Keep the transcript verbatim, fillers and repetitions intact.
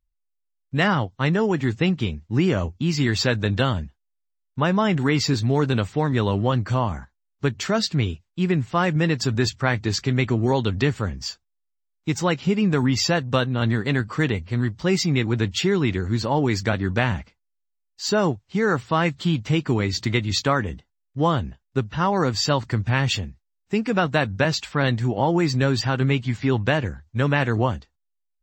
Now, I know what you're thinking, Leo, easier said than done. My mind races more than a Formula One car. But trust me, even five minutes of this practice can make a world of difference. It's like hitting the reset button on your inner critic and replacing it with a cheerleader who's always got your back. So, here are five key takeaways to get you started. one. The power of self-compassion. Think about that best friend who always knows how to make you feel better, no matter what.